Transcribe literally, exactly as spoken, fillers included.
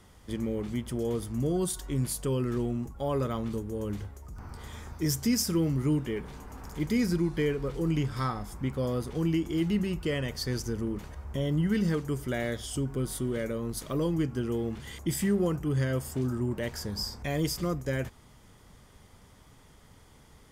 mode, which was most installed ROM all around the world. Is this ROM rooted? It is rooted, but only half, because only A D B can access the root, and you will have to flash SuperSU add-ons along with the ROM if you want to have full root access. And it's not that